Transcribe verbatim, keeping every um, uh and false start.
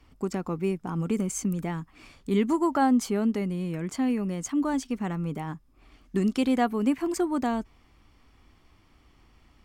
복구 작업이 마무리됐습니다. 일부 구간 지연되니 열차 이용에 참고하시기 바랍니다. 눈길이다 보니 평소보다